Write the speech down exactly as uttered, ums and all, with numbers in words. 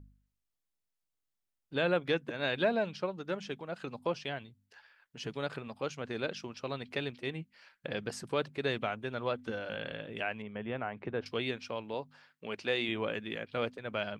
لا لا بجد، انا لا لا ان شاء الله ده مش هيكون اخر نقاش يعني. مش هيكون اخر نقاش، ما تقلقش، وان شاء الله نتكلم تاني. آه، بس في وقت كده يبقى عندنا الوقت آه، يعني مليان عن كده شويه ان شاء الله. وتلاقي وقت، يعني تلاقي وقتنا بقى